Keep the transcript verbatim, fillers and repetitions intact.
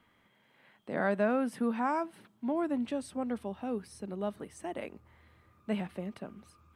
There are those who have more than just wonderful hosts and a lovely setting. They have phantoms.